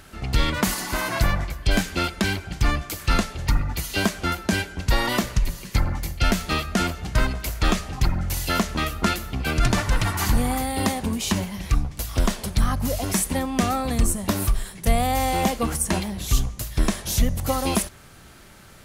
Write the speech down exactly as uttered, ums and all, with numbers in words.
Neboj się, to nagły ekstremalny zew. Tego chcesz, szybko roz...